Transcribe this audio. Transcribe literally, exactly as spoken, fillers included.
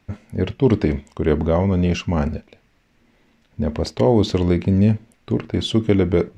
ir turtai, kurie apgauna neišmanėlį. Nepastovus ir laikini turtai sukelia